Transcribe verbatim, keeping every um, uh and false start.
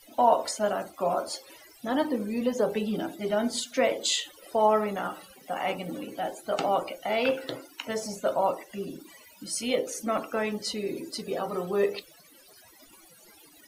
arcs that I've got, none of the rulers are big enough. They don't stretch far enough diagonally. That's the arc A, this is the arc B. You see, it's not going to, to be able to work.